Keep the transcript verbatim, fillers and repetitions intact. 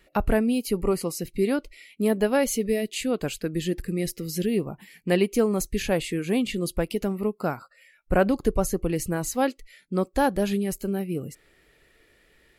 Опрометью бросился вперед, не отдавая себе отчета, что бежит к месту взрыва, налетел на спешащую женщину с пакетом в руках. Продукты посыпались на асфальт, но та даже не остановилась.